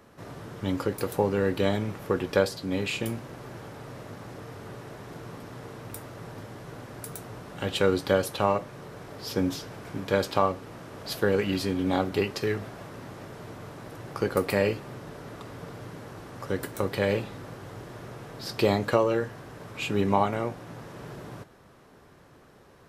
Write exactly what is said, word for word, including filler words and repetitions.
And then click the folder again for the destination. I chose desktop since desktop is fairly easy to navigate to. Click OK. Click OK. Scan color should be mono.